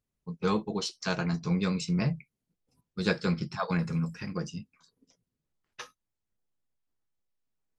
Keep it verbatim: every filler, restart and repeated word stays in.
배워보고 싶다라는 동경심에 무작정 기타 학원에 등록한 거지.